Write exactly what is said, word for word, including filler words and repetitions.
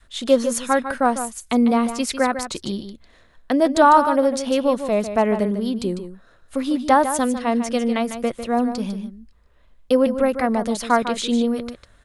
She gives us hard crusts and nasty scraps to eat, and the dog under the table fares better than we do, for he does sometimes get a nice bit thrown to him. It would break our mother's heart if she knew it,